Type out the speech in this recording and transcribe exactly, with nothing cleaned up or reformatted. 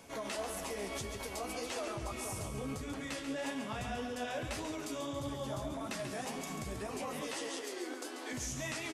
Vazgeç, vazgeç aramaktan. Savuntu bilen hayaller kurdum. Peki ama neden, neden vazgeçeceğim? Düşlerim